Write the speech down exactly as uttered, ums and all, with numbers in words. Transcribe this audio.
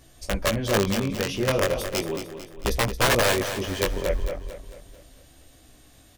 Tancaments al llum d'eixida de vestíbul i estan fora de la disposició correcta.